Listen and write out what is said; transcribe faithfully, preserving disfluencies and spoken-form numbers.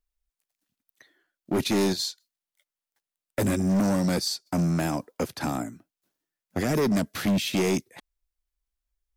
which is an enormous amount of time. Like, I didn't appreciate